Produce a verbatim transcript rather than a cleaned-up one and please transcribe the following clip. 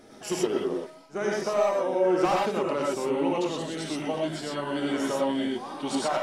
Super je bilo. Zaista, zahtevna predstava, u glumačkom smislu i kondicionalno videli ste oni tu